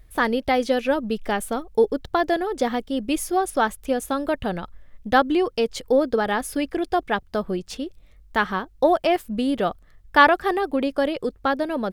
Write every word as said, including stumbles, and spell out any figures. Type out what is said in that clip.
ସାନିଟାଇଜରର ବିକାଶ ଓ ଉତ୍ପାଦନ ଯାହାକି ବିଶ୍ୱ ସ୍ୱାସ୍ଥ୍ୟ ସଂଗଠନ ଡବ୍ଲ୍ୟୁ ଏଚ୍ ଓ ଦ୍ୱାରା ସ୍ୱୀକୃତପ୍ରାପ୍ତ ହୋଇଛି, ତାହା ଓ ଏଫ୍ ବିର କାରଖାନାଗୁଡ଼ିକରେ ଉତ୍ପାଦନ